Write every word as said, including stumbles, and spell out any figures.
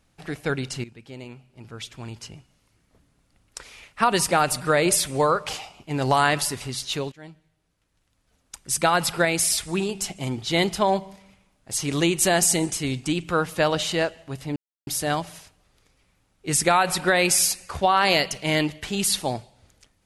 Chapter thirty-two, beginning in verse twenty-two. How does God's grace work in the lives of his children? Is God's grace sweet and gentle as he leads us into deeper fellowship with himself? Is God's grace quiet and peaceful